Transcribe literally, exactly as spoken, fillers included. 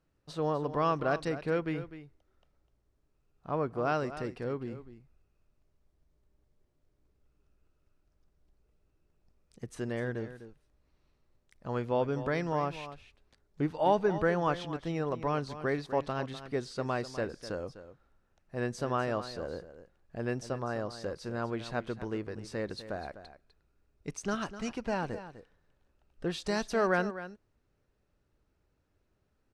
I also want LeBron, but I take Kobe. I would gladly take Kobe. It's the narrative. And we've all been brainwashed. We've all been brainwashed into thinking that LeBron is the greatest of all time just because somebody said it so. And then somebody else said it. And then somebody else said it. So now we just have to believe it and say it as fact. It's not. Think about it. Their stats are around...